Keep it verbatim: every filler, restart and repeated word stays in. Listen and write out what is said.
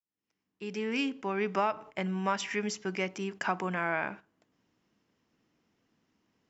Idili Boribap and Mushroom Spaghetti Carbonara